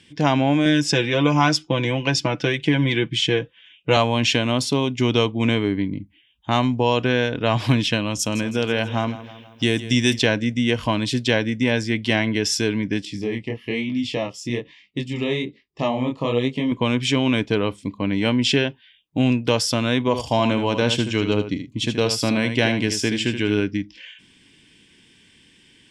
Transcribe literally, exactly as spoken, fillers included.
تمام سریال رو حذف کنی، اون قسمتایی که میره پیش روانشناس رو جداگونه ببینی. هم بار روانشناسانه داره، هم یه دید جدیدی، یه خوانش جدیدی از یه گنگستر میده، چیزایی که خیلی شخصیه. یه جورایی تمام کارهایی که میکنه پیش اون اعتراف میکنه. یا میشه اون داستانایی با خانواده‌شو جدا دید، میشه داستانای گنگستریشو جدا دید.